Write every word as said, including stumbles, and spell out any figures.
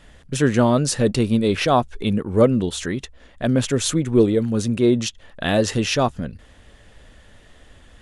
Mister Johns had taken a shop in Rundle Street, and Mister Sweet William was engaged as his shopman.